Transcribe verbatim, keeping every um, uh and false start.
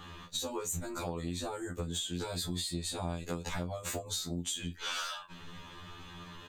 稍微参考了一下日本时代所写下来的台湾风俗志，